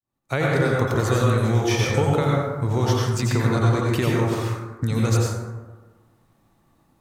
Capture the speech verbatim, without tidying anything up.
Айдра по прозванию Волчье Око, вождь дикого народа Келлов, не удастся.